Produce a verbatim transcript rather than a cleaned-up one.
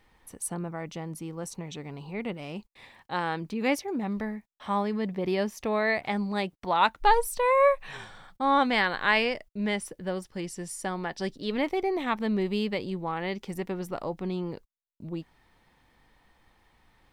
that some of our Gen Z listeners are going to hear today. Um, do you guys remember Hollywood Video Store and like Blockbuster? Oh man, I miss those places so much. Like even if they didn't have the movie that you wanted, because if it was the opening week